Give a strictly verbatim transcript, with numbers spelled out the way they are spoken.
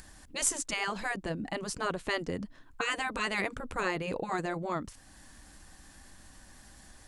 Missus Dale heard them and was not offended, either by their impropriety or their warmth.